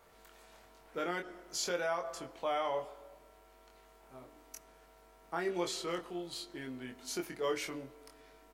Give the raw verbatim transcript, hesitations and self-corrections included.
They don't set out to plough uh, aimless circles in the Pacific Ocean